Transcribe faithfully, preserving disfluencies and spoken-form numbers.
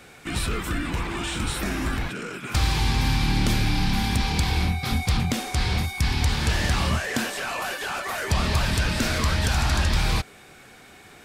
Because everyone wishes they were dead.